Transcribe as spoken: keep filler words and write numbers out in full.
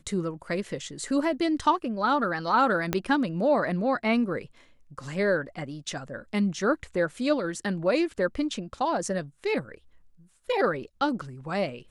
Two little crayfishes, who had been talking louder and louder and becoming more and more angry, glared at each other and jerked their feelers and waved their pinching claws in a very, very ugly way.